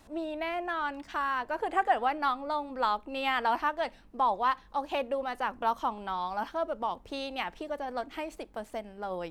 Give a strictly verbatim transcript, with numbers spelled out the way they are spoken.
มีแน่นอนค่ะก็คือถ้าเกิดว่าน้องลงบล็อกเนี่ยแล้วถ้าเกิดบอกว่าโอเคดูมาจากบล็อกของน้องแล้วถ้าเกิดบอกพี่เนี่ยพี่ก็จะลดให้ สิบเปอร์เซ็นต์ เลย